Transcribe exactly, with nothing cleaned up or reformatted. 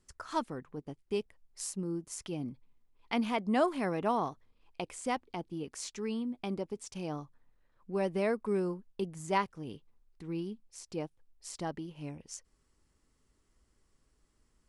covered with a thick, smooth skin, and had no hair at all except at the extreme end of its tail, where there grew exactly three stiff, stubby hairs.